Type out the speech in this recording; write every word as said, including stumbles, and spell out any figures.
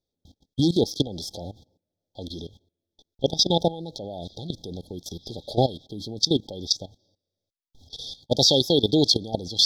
遊戯王好きなんですか？ハンギル。私の頭の中は、何言ってんだこいつ、手が怖いという気持ちでいっぱいでした。私は急いで道中にある女子